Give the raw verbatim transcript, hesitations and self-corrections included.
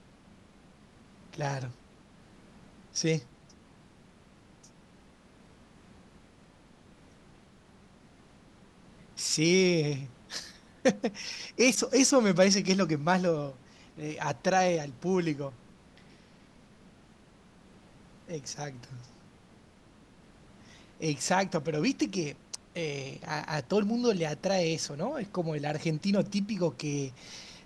Claro, sí, sí. Eso, eso me parece que es lo que más lo eh, atrae al público. Exacto. Exacto, pero viste que eh, a, a todo el mundo le atrae eso, ¿no? Es como el argentino típico que